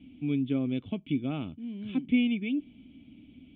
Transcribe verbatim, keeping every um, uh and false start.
문점의 커피가 음, 음. 카페인이 굉장히